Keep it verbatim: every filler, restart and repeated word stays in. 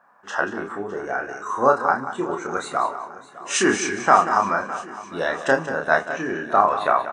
陈立夫的眼里，何谈就是个小子，事实上他们也真的在制造小子。